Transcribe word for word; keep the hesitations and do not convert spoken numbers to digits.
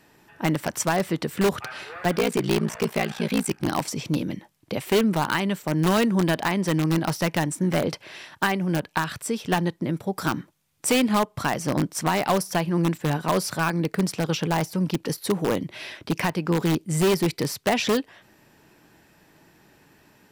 Eine verzweifelte Flucht, bei der sie lebensgefährliche Risiken auf sich nehmen. Der Film war eine von neunhundert Einsendungen aus der ganzen Welt. hundertachtzig landeten im Programm. Zehn Hauptpreise und zwei Auszeichnungen für herausragende künstlerische Leistung gibt es zu holen. Die Kategorie Sehsüchte Special